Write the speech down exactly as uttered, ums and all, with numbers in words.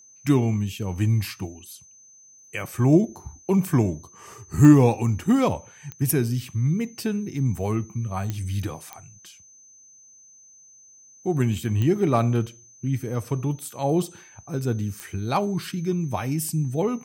stürmischer Windstoß. Er flog und flog, höher und höher, bis er sich mitten im Wolkenreich wiederfand. »Wo bin ich denn hier gelandet?« rief er verdutzt aus, als er die flauschigen weißen Wolken